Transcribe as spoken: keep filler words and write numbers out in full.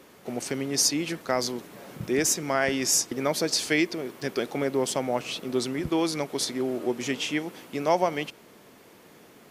como feminicídio, caso desse, mas ele não satisfeito, tentou, encomendou a sua morte em dois mil e doze, não conseguiu o objetivo e novamente